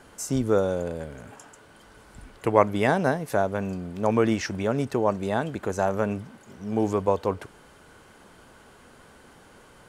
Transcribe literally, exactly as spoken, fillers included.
See the toward the end, eh? If I haven't, normally it should be only toward the end because I haven't moved the bottle to